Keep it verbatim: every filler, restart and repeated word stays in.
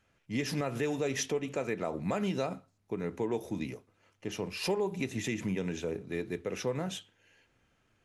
Y es una deuda histórica de la humanidad con el pueblo judío, que son solo dieciséis millones de, de, de personas